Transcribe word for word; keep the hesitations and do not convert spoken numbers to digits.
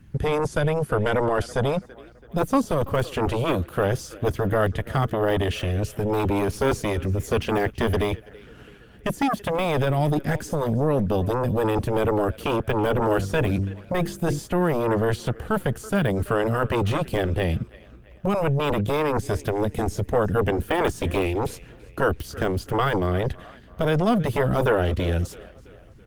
campaign setting for Metamor City? That's also a question to you, Chris, with regard to copyright issues that may be associated with such an activity. It seems to me that all the excellent world building that went into Metamor Keep and Metamor City makes this story universe a perfect setting for an R P G campaign. One would need a gaming system that can support urban fantasy games. GURPS comes to my mind, but I'd love to hear other ideas.